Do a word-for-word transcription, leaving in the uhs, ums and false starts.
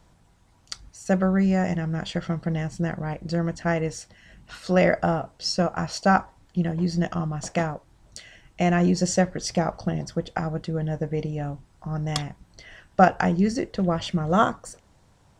seborrhea, and I'm not sure if I'm pronouncing that right, dermatitis flare up. So I stopped, you know, using it on my scalp, and I use a separate scalp cleanse, which I will do another video on that. But I use it to wash my locks,